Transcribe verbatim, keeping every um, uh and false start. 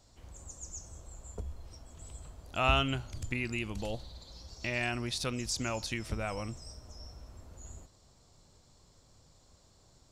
Unbelievable. And we still need smell two for that one.